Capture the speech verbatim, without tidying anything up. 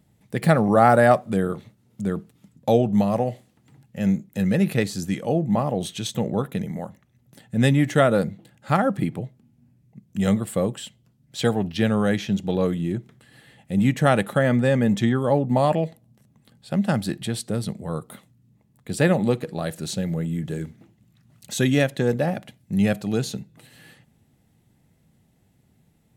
they kind of ride out their their old model, and in many cases, the old models just don't work anymore. And then you try to hire people, younger folks, several generations below you, and you try to cram them into your old model. Sometimes it just doesn't work because they don't look at life the same way you do. So you have to adapt and you have to listen.